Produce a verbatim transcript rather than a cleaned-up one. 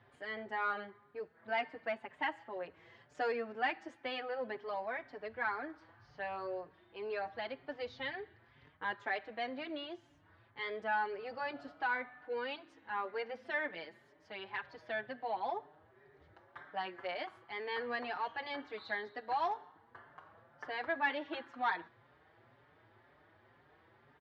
and um, you like to play successfully. So you would like to stay a little bit lower to the ground. So in your athletic position, uh, try to bend your knees, and um, you're going to start point uh, with the service. So you have to serve the ball like this, and then when your opponent returns the ball, so everybody hits one.